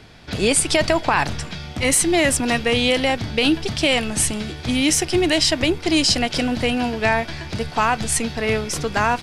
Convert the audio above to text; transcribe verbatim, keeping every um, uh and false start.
E esse aqui é o teu quarto? Esse mesmo, né? Daí ele é bem pequeno, assim. E isso que me deixa bem triste, né? Que não tem um lugar adequado, assim, para eu estudar.